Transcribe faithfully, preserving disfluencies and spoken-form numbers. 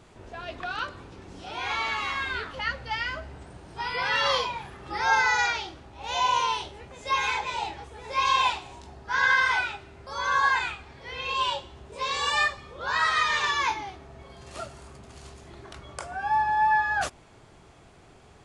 Shall we draw? Yeah! You count down? Eight, nine, eight, seven, six, five, four, three, two, one!